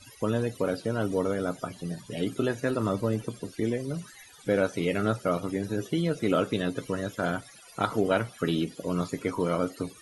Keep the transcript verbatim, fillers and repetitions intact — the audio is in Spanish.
ponle decoración al borde de la página. Y ahí tú le hacías lo más bonito posible, ¿no? Pero así eran unos trabajos bien sencillos y luego al final te ponías a, a jugar Free o no sé qué jugabas tú.